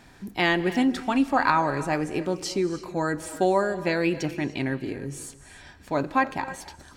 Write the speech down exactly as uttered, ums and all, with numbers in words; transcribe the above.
And within twenty-four hours, I was able to record four very different interviews for the podcast.